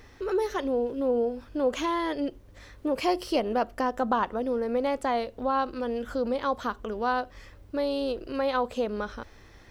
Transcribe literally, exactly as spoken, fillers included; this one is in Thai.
ไม่ไม่ค่ะหนูหนูหนูแค่หนูแค่เขียนแบบกากบาทไว้หนูเลยไม่แน่ใจว่ามันคือไม่เอาผักหรือว่าไม่ไม่เอาเค็มอะค่ะ